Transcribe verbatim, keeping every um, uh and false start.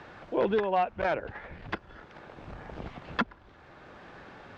we'll do a lot better.